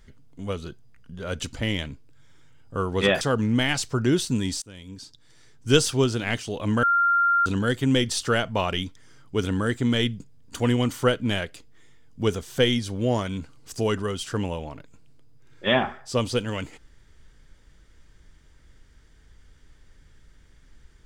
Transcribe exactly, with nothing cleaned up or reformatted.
was it uh, Japan, or was yeah. it started mass producing these things? This was an actual American, an American-made strap body with an American-made twenty-one fret neck with a Phase One Floyd Rose tremolo on it. Yeah. So I'm sitting there going,